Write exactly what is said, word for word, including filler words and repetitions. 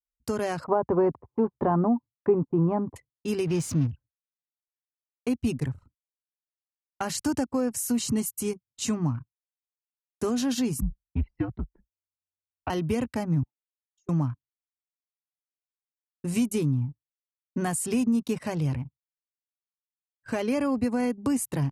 которое охватывает всю страну, континент или весь мир. Эпиграф. А что такое в сущности чума? Тоже жизнь, и все тут. Альбер Камю. Чума. Введение. Наследники холеры. Холера убивает быстро,